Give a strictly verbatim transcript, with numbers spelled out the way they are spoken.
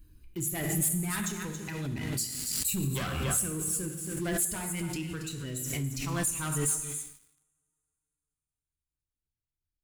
is that this magical element to learn. Yeah, yeah. So, so, so let's dive in deeper to this and tell us how this